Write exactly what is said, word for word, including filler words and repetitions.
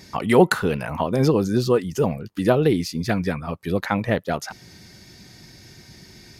好，有可能哈，但是我只是说以这种比较类型像这样的，比如说 content 比较长。